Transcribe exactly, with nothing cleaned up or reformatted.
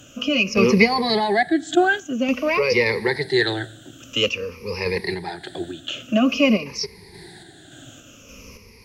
No kidding. So it's available at all record stores? Is that correct? Right. Yeah, Record Theater. Theater will have it in about a week. No kidding.